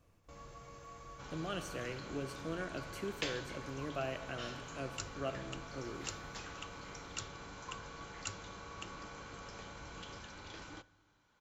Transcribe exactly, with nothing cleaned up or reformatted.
The monastery was owner of two-thirds of the nearby island of Rotorua.